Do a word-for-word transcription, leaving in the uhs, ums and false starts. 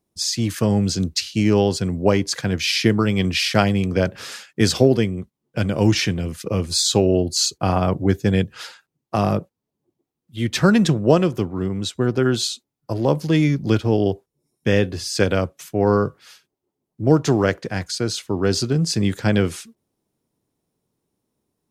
sea foams and teals and whites kind of shimmering and shining that is holding an ocean of of souls uh, within it. Uh, you turn into one of the rooms where there's a lovely little bed set up for more direct access for residents, and you kind of